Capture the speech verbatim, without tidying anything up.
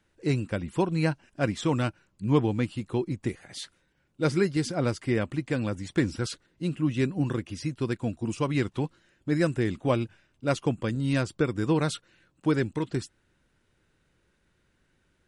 en California, Arizona, Nuevo México y Texas. Las leyes a las que aplican las dispensas incluyen un requisito de concurso abierto, mediante el cual las compañías perdedoras pueden protestar